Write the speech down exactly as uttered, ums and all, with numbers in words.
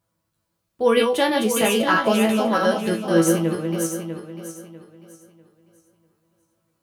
পৰিত্ৰাণ বিচাৰি আকন্দ মনত দুখ গৈছিলোঁ।